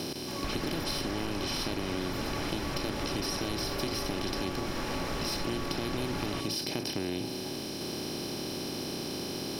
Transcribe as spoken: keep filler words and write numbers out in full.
He got up surrounded suddenly, and kept his eyes fixed on the table, his grip tightening on his cutlery.